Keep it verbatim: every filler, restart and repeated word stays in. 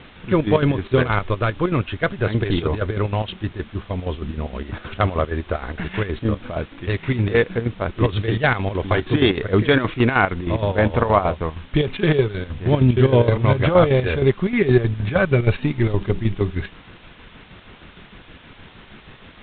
Anche un sì, po' emozionato, sì. Dai, poi non ci capita Anch'io. spesso di avere un ospite più famoso di noi, diciamo la verità, anche questo. Infatti. E quindi eh, infatti, lo svegliamo, sì. lo fai tu. Sì, perché... Eugenio Finardi, oh, ben trovato. Piacere, buongiorno, una gioia essere qui e già dalla sigla ho capito che